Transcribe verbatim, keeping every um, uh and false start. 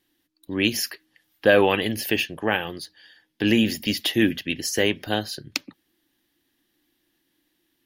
Riesk, though on insufficient grounds, believes these two to be the same person.